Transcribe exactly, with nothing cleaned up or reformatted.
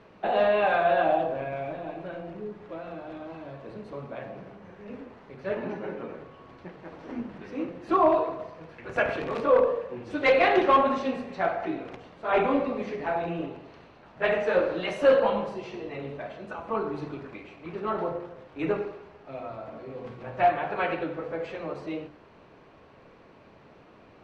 Doesn't sound bad. Exactly. See? So, perception. So, so there can be compositions which have three notes. So I don't think we should have any, that it's a lesser composition in any fashion. It's after all musical creation. It is not about either uh, you know, mathematical perfection or saying